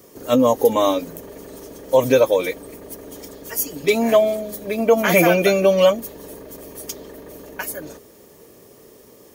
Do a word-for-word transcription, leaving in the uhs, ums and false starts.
ano ako mag-order ako ulit. Ah, sige. Ding-dong, ding-dong, ding-dong, ding-dong lang. Asan ba?